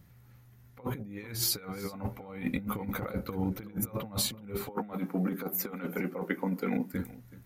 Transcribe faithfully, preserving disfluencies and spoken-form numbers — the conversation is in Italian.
Poche di esse avevano poi, in concreto, utilizzato una simile forma di pubblicazione per i propri contenuti.